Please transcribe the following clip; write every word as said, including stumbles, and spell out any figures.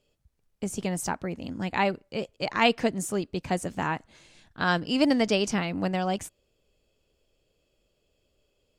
is he going to stop breathing? Like I, it, I couldn't sleep because of that. Um, even in the daytime when they're like,